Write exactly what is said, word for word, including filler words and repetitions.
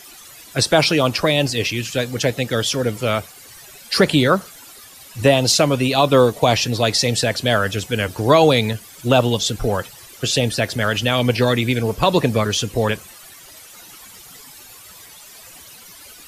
especially on trans issues, which I, which I think are sort of uh, trickier than some of the other questions like same-sex marriage. There's been a growing level of support for same-sex marriage. Now a majority of even Republican voters support it.